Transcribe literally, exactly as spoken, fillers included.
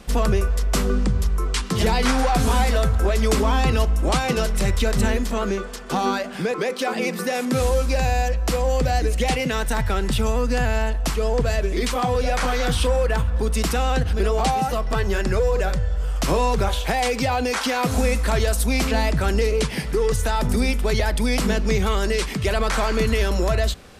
for me. Yeah, you a pilot when you wind up, why not take your time for me? Hi, make, make your hips them roll, girl, roll, baby. It's getting out of control, girl, yo, baby. If I hold you up on your shoulder, put it on, me know what is up and you know that. Oh gosh, hey girl, me can't quit, cause you're sweet like honey. Don't stop, do it where you do it, make me honey. Girl, I'ma call me name, what a sh